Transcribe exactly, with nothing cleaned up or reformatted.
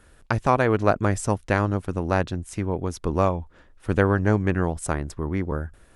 I thought I would let myself down over the ledge and see what was below, for there were no mineral signs where we were.